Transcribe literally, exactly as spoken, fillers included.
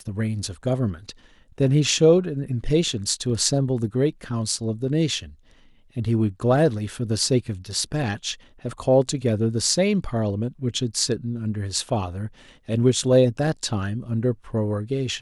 the reins of government, then he showed an impatience to assemble the great council of the nation, and he would gladly, for the sake of dispatch, have called together the same Parliament which had sitten under his father, and which lay at that time under prorogation.